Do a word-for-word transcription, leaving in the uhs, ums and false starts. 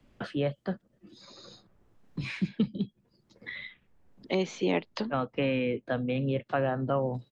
fiesta. Es cierto. Tengo que también ir pagando